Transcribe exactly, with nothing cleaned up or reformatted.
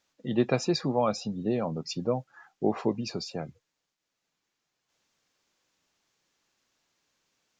Il est assez souvent assimilé, en Occident, aux phobies sociales.